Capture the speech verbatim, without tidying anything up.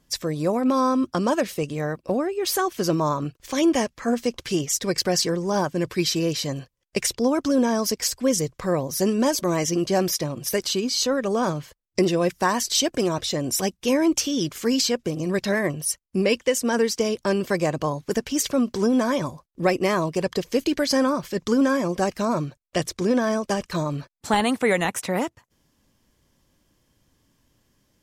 It's for your mom, a mother figure, or yourself as a mom. Find that perfect piece to express your love and appreciation. Explore Blue Nile's exquisite pearls and mesmerizing gemstones that she's sure to love. Enjoy fast shipping options like guaranteed free shipping and returns. Make this Mother's Day unforgettable with a piece from Blue Nile. Right now, get up to fifty percent off at Blue Nile dot com. That's Blue Nile dot com. Planning for your next trip?